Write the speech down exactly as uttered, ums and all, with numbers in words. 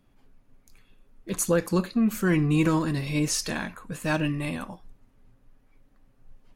It's like looking for a needle in a haystack without a nail.